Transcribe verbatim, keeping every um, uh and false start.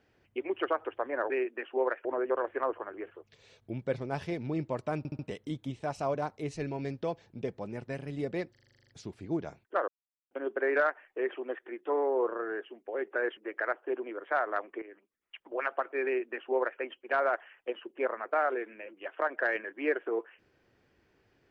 y muchos actos también de, de su obra, uno de ellos relacionados con el Bierzo. Un personaje muy importante y quizás ahora es el momento de poner de relieve su figura. Claro. Antonio Pereira es un escritor, es un poeta, es de carácter universal, aunque buena parte de, de su obra está inspirada en su tierra natal, en, en Villafranca, en el Bierzo.